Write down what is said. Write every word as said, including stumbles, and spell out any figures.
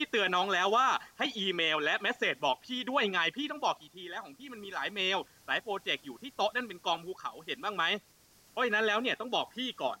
พี่เตือนน้องแล้วว่าให้อีเมลและเมสเสจบอกพี่ด้วยไงพี่ต้องบอกกี่ทีแล้วของพี่มันมีหลายเมลหลายโปรเจกต์อยู่ที่โต๊ะนั่นเป็นกองภูเขาเห็นบ้างไหมเพราะฉะนั้นแล้วเนี่ยต้องบอกพี่ก่อน